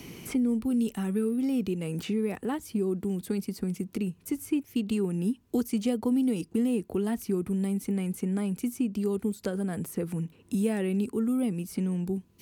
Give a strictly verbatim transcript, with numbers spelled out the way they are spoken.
Tinubu ni ààrẹ orílẹ̀-èdè Nàìjíríà láti ọdún twenty twenty-three títí fi di òní. Ó ti jẹ́ gómìnà ìpínlẹ̀ Èkó láti ọdún nineteen ninety-nine títí di ọdún two thousand seven. Ìyá rẹ̀ ni Olúrẹ̀mí Tinubu.